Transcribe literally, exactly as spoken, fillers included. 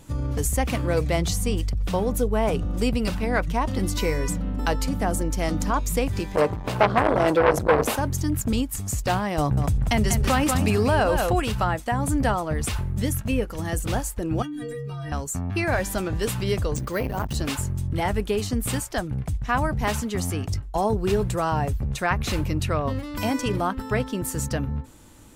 The second row bench seat folds away, leaving a pair of captain's chairs. A two thousand ten top safety pick, the Highlander is where substance meets style and is priced below forty-five thousand dollars. This vehicle has less than one hundred miles. Here are some of this vehicle's great options: navigation system, power passenger seat, all-wheel drive, traction control, anti-lock braking system,